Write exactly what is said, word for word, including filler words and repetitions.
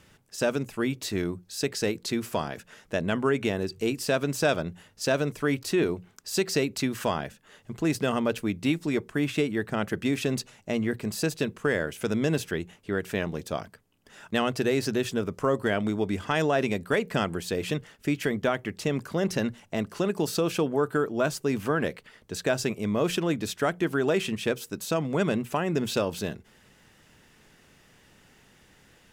seven three two, six eight two five. That number again is eight seven seven, seven three two, six eight two five. And please know how much we deeply appreciate your contributions and your consistent prayers for the ministry here at Family Talk. Now, on today's edition of the program, we will be highlighting a great conversation featuring Doctor Tim Clinton and clinical social worker Leslie Vernick, discussing emotionally destructive relationships that some women find themselves in.